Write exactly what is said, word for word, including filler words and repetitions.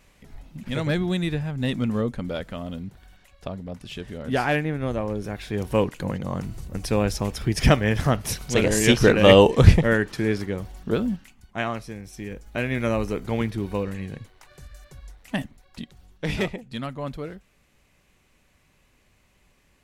You know, maybe we need to have Nate Monroe come back on and talk about the shipyards. Yeah, I didn't even know that was actually a vote going on until I saw tweets come in on Twitter. It's like a secret vote. Or two days ago. Really? I honestly didn't see it. I didn't even know that was a, going to a vote or anything. Man, do you, no, do you not go on Twitter?